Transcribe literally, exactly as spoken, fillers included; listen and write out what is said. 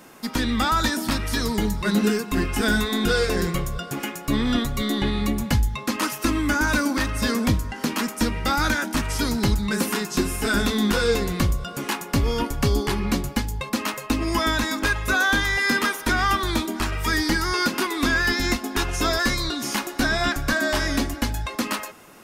Keeping malice with you when they're pretending. Mm-mm. What's the matter with you? With your bad attitude, message you're sending. Oh, oh. What if the time has come for you to make the change? Hey, hey.